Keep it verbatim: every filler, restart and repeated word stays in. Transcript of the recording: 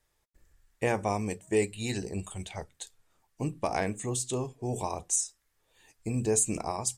Er war mit Vergil in Kontakt und beeinflusste Horaz in dessen Ars